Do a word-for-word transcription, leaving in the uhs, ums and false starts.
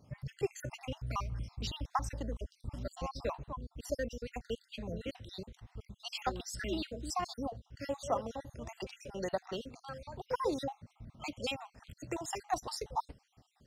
Gente, passa aqui do vídeo, assim, ó, isso era de aqui, que é muito aqui, só que saiu, saiu, caiu sua mão, não tem que ser um dedo aqui, e caiu, entendeu? Então, sempre as você pode